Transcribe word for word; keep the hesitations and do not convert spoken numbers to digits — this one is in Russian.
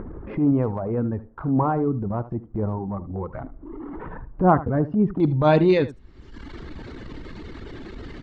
военных к маю двадцать первого года. Так, российский борец